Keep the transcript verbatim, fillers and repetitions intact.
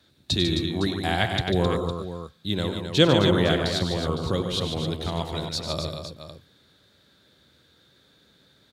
to react or, you know, generally react to someone or approach someone with the confidence of